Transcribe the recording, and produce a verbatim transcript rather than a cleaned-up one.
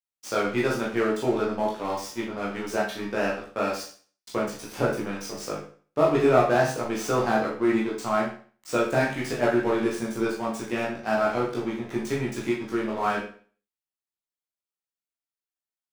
So he doesn't appear at all in the mod class, even though he was actually there for the first twenty to thirty minutes or so. But we did our best, and we still had a really good time. So thank you to everybody listening to this once again, and I hope that we can continue to keep the dream alive